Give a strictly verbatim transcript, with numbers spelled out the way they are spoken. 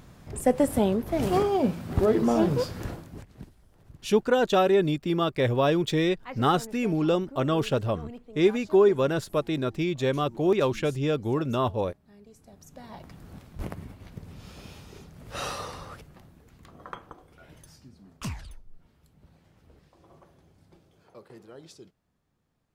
said the same thing. Oh, great minds. Shukracharya નીતિમાં કહેવાયું છે, નાસ્તિ મૂલમ અનૌષધમ, એવી કોઈ વનસ્પતિ નથી જેમાં કોઈ ઔષધીય ગુણ ન હોય. Okay, did I used to